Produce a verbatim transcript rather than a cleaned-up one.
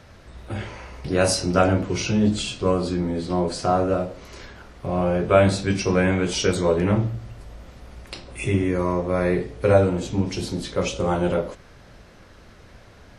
Ja sam Damjan Pušanić, dolazim iz Novog Sada, bavim se beach volleyom već šest godina i redovni smo učesnici, kao što je Vanja rekao.